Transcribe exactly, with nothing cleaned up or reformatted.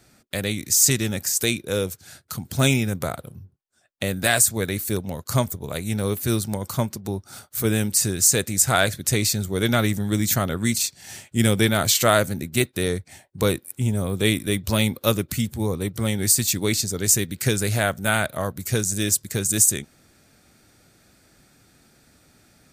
and they sit in a state of complaining about them. And that's where they feel more comfortable. Like, you know, it feels more comfortable for them to set these high expectations where they're not even really trying to reach, you know, they're not striving to get there, but, you know, they, they blame other people, or they blame their situations, or they say because they have not, or because of this, because this thing.